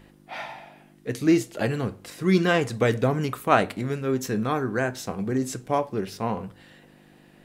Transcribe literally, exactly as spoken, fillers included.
at least, I don't know, Three Nights by Dominic Fike, even though it's not a rap song, but it's a popular song.